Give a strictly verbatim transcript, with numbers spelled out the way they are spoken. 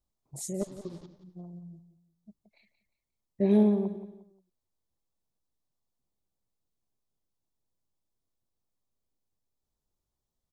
すごい。うん。